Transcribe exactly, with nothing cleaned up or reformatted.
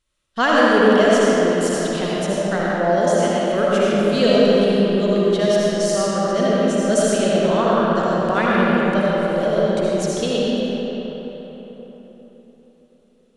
Hi, everybody, it's Sunshine from Wallace, and in virtue field, you look just as sovereign's enemies, unless be an honor that will bind him with the fidelity to his king.